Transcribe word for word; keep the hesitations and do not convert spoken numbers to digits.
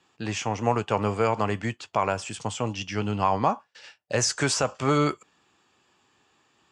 les changements, le turnover dans les buts par la suspension de Gigio Donnarumma. Est-ce que ça peut